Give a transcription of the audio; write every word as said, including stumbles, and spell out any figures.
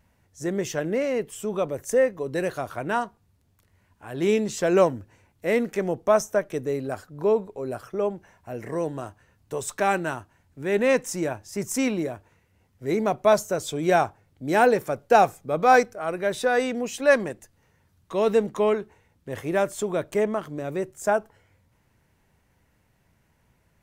זה משנה את סוג הבצק או דרך ההכנה? אלין שלום, אין כמו פסטה כדי לחגוג או לחלום על רומא, טוסקנה, ונציה, סיציליה. ואם הפסטה עשויה מאלף עד תף בבית, ההרגשה היא מושלמת. קודם כל, בחירת סוג הקמח מהווה צד